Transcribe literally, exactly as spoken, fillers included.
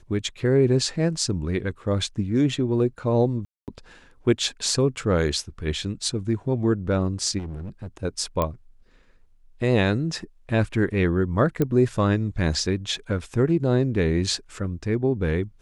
which carried us handsomely across the usually calm veldt which so tries the patience of the homeward-bound seaman at that spot. And, after a remarkably fine passage of thirty-nine days from Table Bay,